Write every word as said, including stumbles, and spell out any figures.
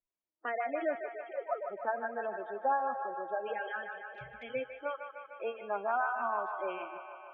paralelos a ese tiempo, se estaban dando los resultados, porque yo había hablado del presidente electo, eh, nos dábamos... Eh,